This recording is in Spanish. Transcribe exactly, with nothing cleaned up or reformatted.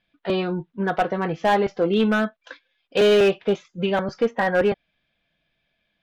eh, una parte de Manizales, Tolima, eh, que digamos que están orientados